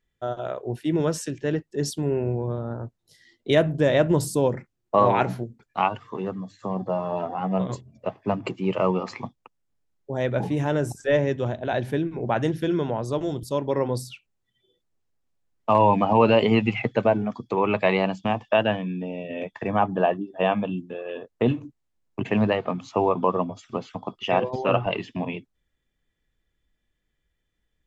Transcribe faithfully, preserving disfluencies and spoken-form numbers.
وفي ممثل تالت اسمه آه، اياد اياد نصار، لو اه، عارفه. عارفه اياد نصار ده، عمل آه، افلام كتير قوي اصلا. وهيبقى فيه هنا الزاهد وه... لا الفيلم، وبعدين فيلم معظمه متصور بره مصر. اه، ما هو ده، هي دي الحته بقى اللي انا كنت بقول لك عليها. انا سمعت فعلا ان كريم عبد العزيز هيعمل آه، فيلم، والفيلم ده هيبقى متصور بره مصر، بس ما كنتش ايوه عارف هو ده. الصراحه اسمه ايه.